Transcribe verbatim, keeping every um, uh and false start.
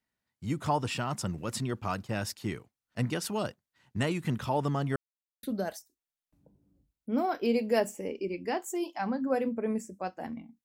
You call the shots on what's in your podcast queue. And guess what? Now you can call them on your... Государство. Но ирригация ирригацией, а мы говорим про Месопотамию.